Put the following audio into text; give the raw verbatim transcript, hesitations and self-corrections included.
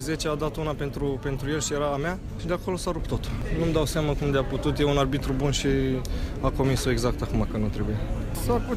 zece a dat una pentru, pentru el și era a mea și de acolo s-a rupt tot. Nu-mi dau seama cum de-a putut, e un arbitru bun și a comis-o exact acum că nu trebuie. S-ar